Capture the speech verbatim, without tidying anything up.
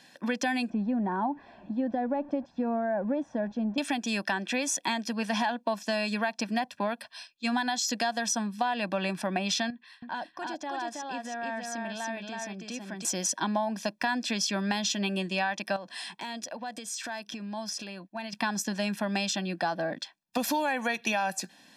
Returning to you now, you directed your research in different E U countries, and with the help of the Euractiv network, you managed to gather some valuable information. Uh, could you tell, uh, could us, you tell us if there are similarities, similarities and differences and among the countries you're mentioning in the article, and what did strike you mostly when it comes to the information you gathered? Before I wrote the article,